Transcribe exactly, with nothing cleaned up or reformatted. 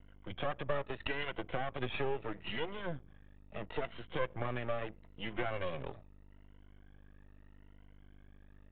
We talked about this game at the top of the show. Virginia and Texas Tech Monday night. You've got an angle.